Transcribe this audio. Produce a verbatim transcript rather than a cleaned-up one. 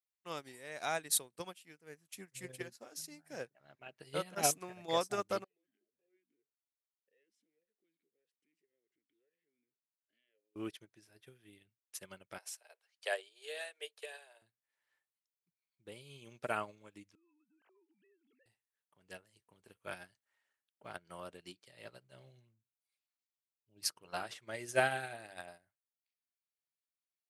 Nome é Alisson, toma tiro também. Tiro, tiro, tiro. É só assim, cara. Ela mata Ela tá geral, no cara. Quer modo, ela tá saber? no. O último episódio eu vi semana passada. Que aí é meio que a. Bem um pra um ali do. né? Quando ela encontra com a, com a Nora ali, que aí ela dá um, um esculacho, mas a.